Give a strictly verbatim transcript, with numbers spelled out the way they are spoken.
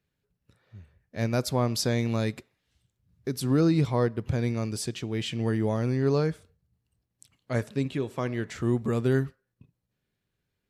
And that's why I'm saying, like, it's really hard depending on the situation where you are in your life. I think you'll find your true brother